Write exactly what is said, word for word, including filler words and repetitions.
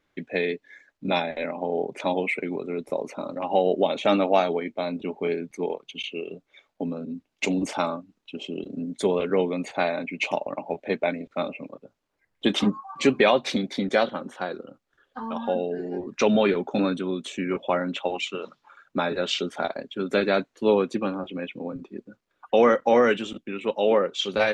配奶，然后餐后水果就是早餐。然后晚上的话，我一般就会做就是我们中餐，就是你做的肉跟菜去炒，然后配白米饭什么的，就挺就比较挺挺家常菜的。然后周末有空了就去华人超市买一下食材，就是在家做基本上是没什么问题的。偶尔偶尔就是比如说偶尔实在